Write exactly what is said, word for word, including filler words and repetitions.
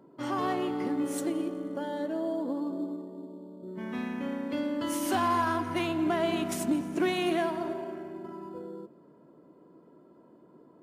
I can sleep at all. Something makes me thrill.